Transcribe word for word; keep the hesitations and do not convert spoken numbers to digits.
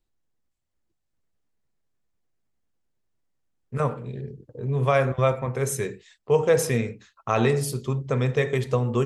Não, eh, não vai, não vai acontecer. Porque, assim, além disso tudo, também tem a questão do